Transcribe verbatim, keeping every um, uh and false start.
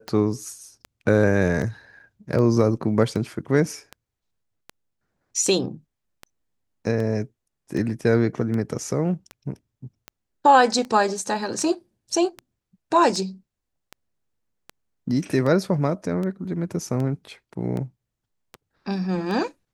Tus é, é usado com bastante frequência. Sim. É, ele tem a ver com alimentação. Pode, pode estar relacionado. Sim, sim, pode. E tem vários formatos que tem a ver com alimentação. Né? Tipo, Uhum.